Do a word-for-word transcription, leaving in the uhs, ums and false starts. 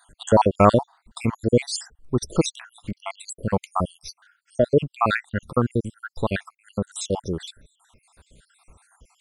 Driver came voice with Christians and Baptist Pentecostals, followed by an affirmative reply from the shoulders.